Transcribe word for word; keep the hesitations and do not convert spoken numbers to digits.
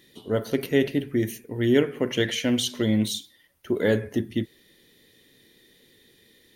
replicated with rear projection screens to add the people.